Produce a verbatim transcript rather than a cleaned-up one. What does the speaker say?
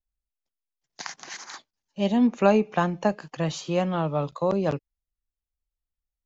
Eren flor i planta que creixien al balcó i al pati.